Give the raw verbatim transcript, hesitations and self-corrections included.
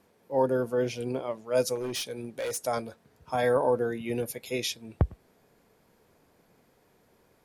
order version of resolution based on higher order unification.